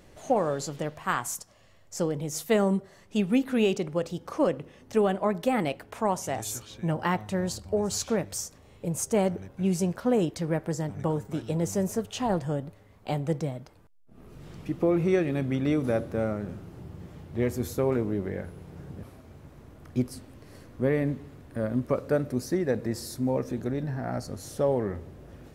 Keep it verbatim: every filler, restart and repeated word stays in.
horrors of their past. So in his film, he recreated what he could through an organic process, no actors or scripts, instead using clay to represent both the innocence of childhood and the dead. People here, you know, believe that uh, there's a soul everywhere. It's very uh, important to see that this small figurine has a soul